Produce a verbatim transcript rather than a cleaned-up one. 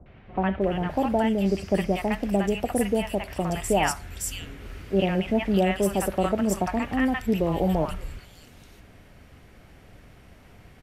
delapan puluh enam korban yang dipekerjakan sebagai pekerja seks komersial. Ironisnya, sembilan puluh satu korban merupakan anak di bawah umur.